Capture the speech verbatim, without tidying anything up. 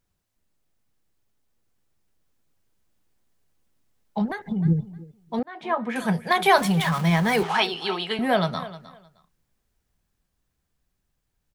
哦，那挺多。哦，那这样不是很，那这样挺长的呀，那有快一有一个月了呢。